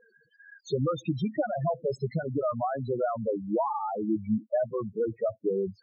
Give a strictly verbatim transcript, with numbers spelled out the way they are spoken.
So, Merce, could you kind of help us to kind of get our minds around the why would you ever break up with